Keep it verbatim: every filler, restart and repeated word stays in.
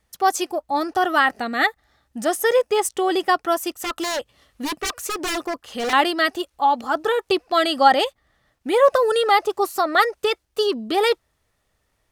पछिको अन्तर्वार्तामा जसरी त्यस टोलीका प्रशिक्षकले विपक्षी दलको खेलाडीमाथि अभद्र टिप्पणी गरे, मेरो त उनीमाथिको सम्मान त्यतिबेलै